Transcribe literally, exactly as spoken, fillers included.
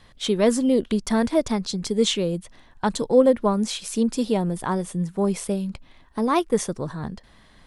She resolutely turned her attention to the shades, until all at once she seemed to hear Miss Allison's voice saying, "I like this little hand."